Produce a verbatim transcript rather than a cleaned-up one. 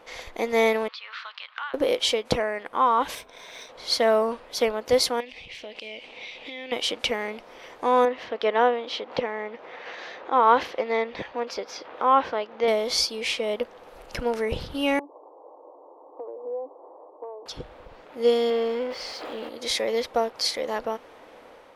And then once you flick it up, it should turn off. So same with this one. You flick it and it should turn on. Flick it up and it should turn off. And then once it's off like this, you should come over here. This, you destroy this block, destroy that block.